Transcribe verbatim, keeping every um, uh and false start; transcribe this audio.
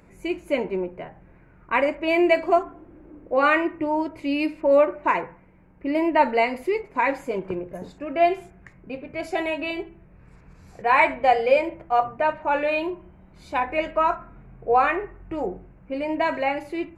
Six centimetre और ये pen देखो one two three four five fill in the blanks with five centimeters. Students, repetition again. Write the length of the following shuttlecock. one, two. Fill in the blanks with